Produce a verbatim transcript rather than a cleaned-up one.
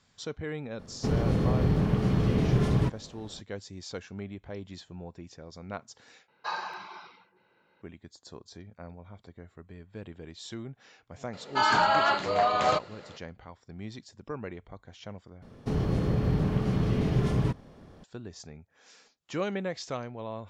Also appearing at uh, live festivals, so go to his social media pages for more details on that. Really good to talk to, and we'll have to go for a beer very, very soon. My thanks also to Richard Clark for the artwork, to Jane Powell for the music, to the Brum Radio podcast channel for the for listening. Join me next time while I'll